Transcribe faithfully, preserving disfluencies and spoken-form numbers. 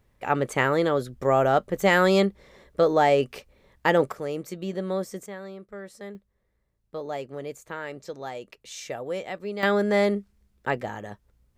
I'm Italian. I was brought up Italian, but like I don't claim to be the most Italian person. But like when it's time to like show it every now and then, I gotta.